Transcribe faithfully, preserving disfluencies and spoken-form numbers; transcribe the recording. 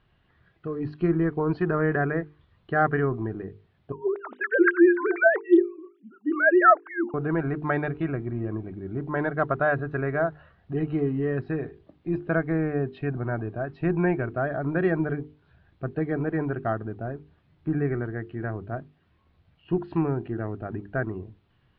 तो इसके लिए कौन सी दवाई डालें, क्या प्रयोग मिले। तो पौधे में लिप माइनर की लग रही है या नहीं लग रही। लिप माइनर का पता ऐसे चलेगा, देखिए ये ऐसे इस तरह के छेद बना देता है, छेद नहीं करता है, अंदर ही अंदर पत्ते के अंदर ही अंदर काट देता है। पीले कलर का कीड़ा होता है, सूक्ष्म कीड़ा होता है, दिखता नहीं है।